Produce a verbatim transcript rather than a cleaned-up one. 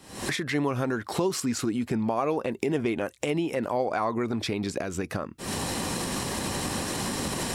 Your Dream one hundred closely so that you can model and innovate on any and all algorithm changes as they come.